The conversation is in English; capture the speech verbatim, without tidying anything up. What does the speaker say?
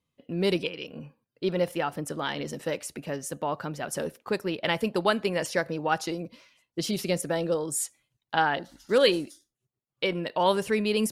mitigating, even if the offensive line isn't fixed, because the ball comes out so quickly. And I think the one thing that struck me watching the Chiefs against the Bengals, uh, really in all the three meetings